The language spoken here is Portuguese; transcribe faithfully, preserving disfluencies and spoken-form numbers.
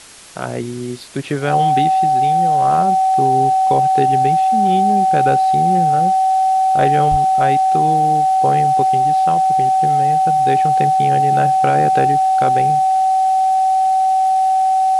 Aí, se tu tiver um bifezinho lá, tu corta ele bem fininho, em pedacinhos, né? Aí, um, aí tu põe um pouquinho de sal, um pouquinho de pimenta, deixa um tempinho ali na airfryer até ele ficar bem